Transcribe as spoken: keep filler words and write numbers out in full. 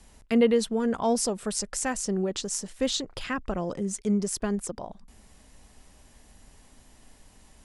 and it is one also for success in which a sufficient capital is indispensable.